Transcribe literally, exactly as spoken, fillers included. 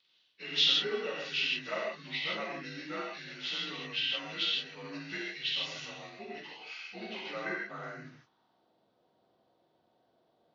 El desarrollo de la accesibilidad nos da la bienvenida en el centro de visitantes que actualmente está cerrado al público, punto clave para el